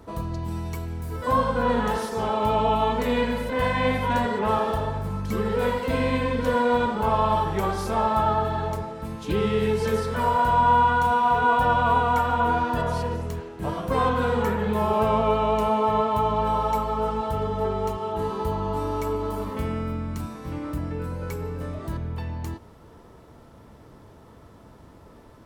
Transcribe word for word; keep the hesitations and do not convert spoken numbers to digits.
Open us all in faith and love to the kingdom of your Son, Jesus Christ, our brother-in-law.